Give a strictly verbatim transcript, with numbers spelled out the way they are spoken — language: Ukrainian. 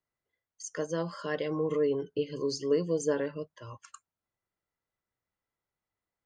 — сказав Харя Мурин і глузливо зареготав.